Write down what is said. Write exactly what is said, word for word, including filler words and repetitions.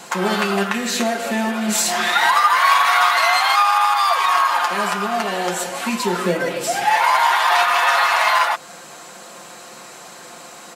For any new short films, as well as feature films.